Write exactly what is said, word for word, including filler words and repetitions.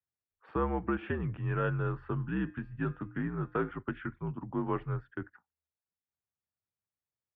В своем обращении к Генеральной Ассамблее президент Украины также подчеркнул другой важный аспект.